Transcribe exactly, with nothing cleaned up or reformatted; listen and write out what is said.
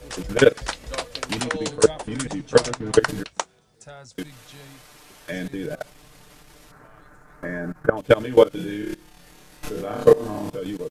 It's this. You need to be perfect. You need to be perfectly away from your and do that. And don't tell me what to do, because I'm wrong. I'll tell you what.